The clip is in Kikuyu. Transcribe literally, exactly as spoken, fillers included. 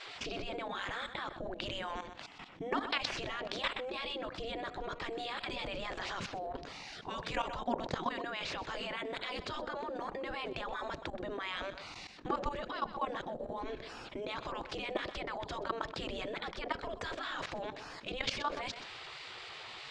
Kiriria ni waranda kugirio no eciragia niari nukirie na kumakania riari ria thahabu okiroko undu ta uyu ni wecokagira na agitonga muno ni wendia wa matumbi maya muthuri uyu kuona uguo ni akorokire na akenda gutonga makiria na akenda kuruta thahabu irio ciothe